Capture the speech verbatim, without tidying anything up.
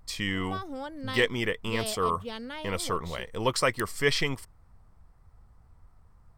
to get me to answer in a certain way. It looks like you're fishing